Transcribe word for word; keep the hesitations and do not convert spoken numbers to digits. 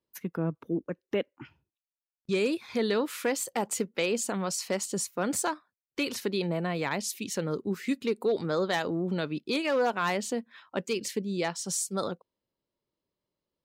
skal gøre brug af den. Yay, HelloFresh er tilbage som vores faste sponsor. Dels fordi Nanna og jeg spiser noget uhyggeligt god mad hver uge, når vi ikke er ude at rejse, og dels fordi jeg er så smadret